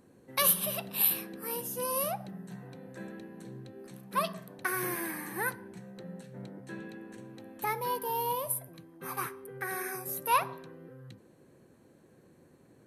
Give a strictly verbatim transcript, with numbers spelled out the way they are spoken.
おいしい？はい、あーん。ダメです。ほら、あーして。